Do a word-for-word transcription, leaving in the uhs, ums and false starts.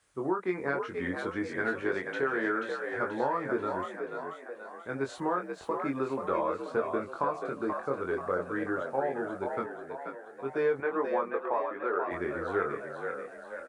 The working attributes of these energetic terriers have long been understood, and the smart, plucky little dogs have been constantly coveted by breeders all over the country, but they have never won the popularity they deserve.